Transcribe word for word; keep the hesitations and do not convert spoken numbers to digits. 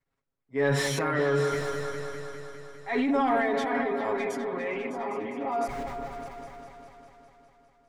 Yes, sir. Hey, you know I ran track and field in two ways. So, you know,